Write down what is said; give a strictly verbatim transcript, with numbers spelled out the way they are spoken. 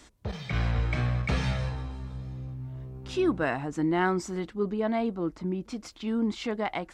Cuba has announced that it will be unable to meet its June sugar export